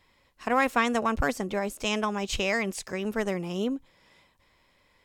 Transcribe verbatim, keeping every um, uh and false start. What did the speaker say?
How do I find the one person? Do I stand on my chair and scream for their name?